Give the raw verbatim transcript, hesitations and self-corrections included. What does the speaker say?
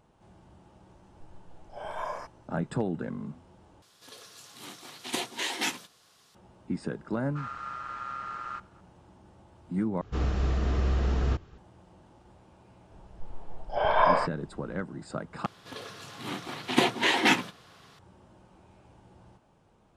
I told him. He said, Glenn, you are... He said it's what every psychiatrist...